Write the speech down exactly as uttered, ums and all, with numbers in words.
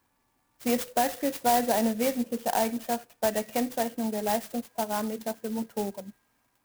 Sie ist beispielsweise eine wesentliche Eigenschaft bei der Kennzeichnung der Leistungsparameter für Motoren.